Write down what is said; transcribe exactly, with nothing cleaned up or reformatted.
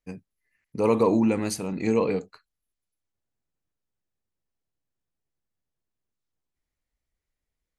درجة أولى مثلا، إيه رأيك؟